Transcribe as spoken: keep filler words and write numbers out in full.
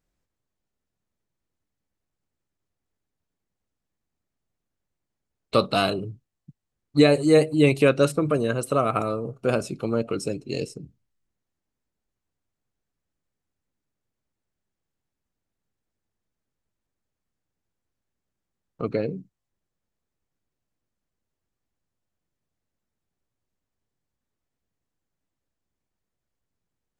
Total. ¿Y, y, y en qué otras compañías has trabajado? Pues así como de call center y eso. Ok.